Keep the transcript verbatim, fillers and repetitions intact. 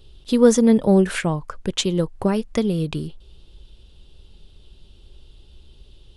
He was in an old frock, but she looked quite the lady.